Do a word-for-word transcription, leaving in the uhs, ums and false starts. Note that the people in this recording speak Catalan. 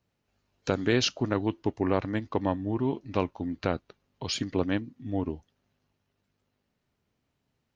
També és conegut popularment com a Muro del Comtat o simplement Muro.